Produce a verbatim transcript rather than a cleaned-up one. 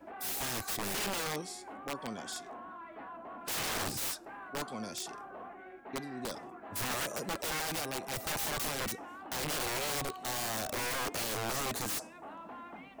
Females, work on that shit. Work on that shit. Get it together. I got like I thought sometimes I get a little uh a little because